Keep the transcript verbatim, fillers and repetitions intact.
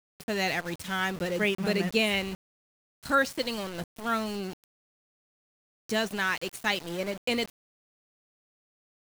for that every time. But it, but again, her sitting on the throne does not excite me, and it and it's